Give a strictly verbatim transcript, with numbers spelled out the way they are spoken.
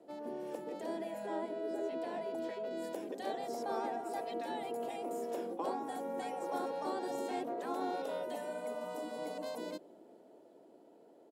Your dirty things and your dirty tricks, your dirty smiles and your dirty kicks, all the things my mother said don't do.